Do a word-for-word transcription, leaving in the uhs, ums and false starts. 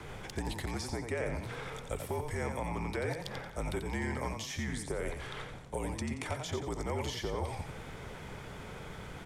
then you can listen again at four p.m. on Monday and at noon on Tuesday, or indeed catch up with an older show